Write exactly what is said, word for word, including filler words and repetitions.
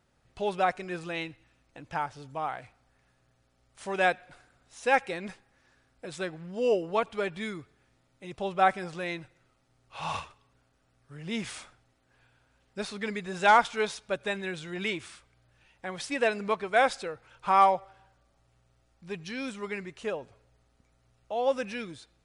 pulls back into his lane, and passes by. For that second, it's like, whoa, what do I do? And he pulls back in his lane. Oh, relief. This was going to be disastrous, but then there's relief. And we see that in the book of Esther, how the Jews were going to be killed. All the Jews.